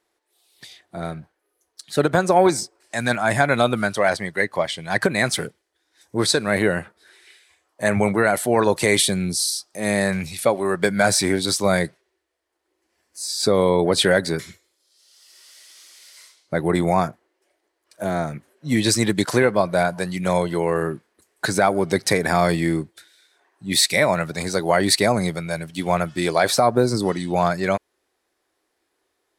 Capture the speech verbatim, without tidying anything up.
Um, so it depends always. And then I had another mentor ask me a great question. I couldn't answer it. We were sitting right here. And when we were at four locations and he felt we were a bit messy, he was just like, so what's your exit? Like, what do you want? Um, you just need to be clear about that. Then you know your, because that will dictate how you you scale and everything. He's like, why are you scaling even then? If you want to be a lifestyle business, what do you want? You know?